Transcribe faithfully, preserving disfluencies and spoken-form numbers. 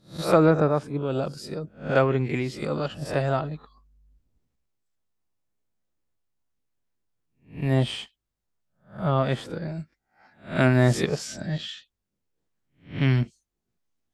السؤال ده انت هتعرف تجيبه ولا لأ، بس يلا دوري انجليزي يلا عشان اسهل عليكم. ماشي اه قشطة يعني، انا ناسي بس ماشي. مم.